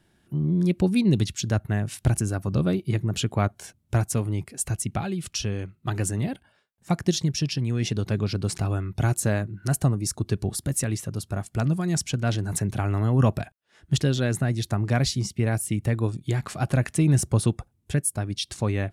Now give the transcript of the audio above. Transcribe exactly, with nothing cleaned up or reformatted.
nie powinny być przydatne w pracy zawodowej, jak na przykład pracownik stacji paliw czy magazynier, faktycznie przyczyniły się do tego, że dostałem pracę na stanowisku typu specjalista do spraw planowania sprzedaży na centralną Europę. Myślę, że znajdziesz tam garść inspiracji tego, jak w atrakcyjny sposób przedstawić Twoje